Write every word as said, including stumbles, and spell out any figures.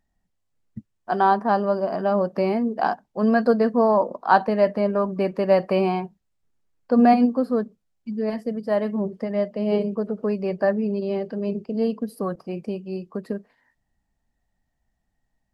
अनाथ हाल वगैरह होते हैं, आ- उनमें तो देखो आते रहते हैं लोग, देते रहते हैं। तो मैं इनको सोच, जो ऐसे बेचारे घूमते रहते हैं, इनको तो कोई देता भी नहीं है, तो मैं इनके लिए ही कुछ सोच रही थी कि कुछ